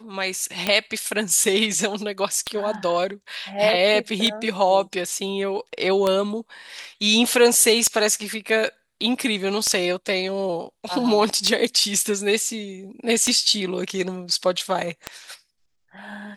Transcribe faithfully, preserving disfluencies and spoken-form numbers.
mas rap francês é um negócio que eu Ah, adoro. rap Rap, hip francês. hop, assim, eu, eu amo. E em francês parece que fica incrível, não sei, eu tenho um Aham. monte de artistas nesse, nesse estilo aqui no Spotify.